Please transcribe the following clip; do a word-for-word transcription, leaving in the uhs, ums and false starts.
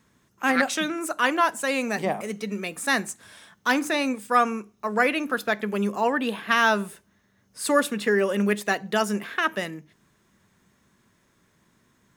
actions. I'm not saying that yeah. it didn't make sense. I'm saying from a writing perspective, when you already have source material in which that doesn't happen,